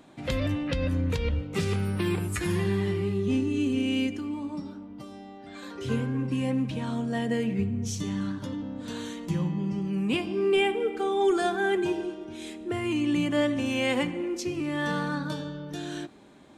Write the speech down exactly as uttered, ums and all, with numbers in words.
采一朵天边飘来的云霞，用年年勾勒你美丽的脸颊。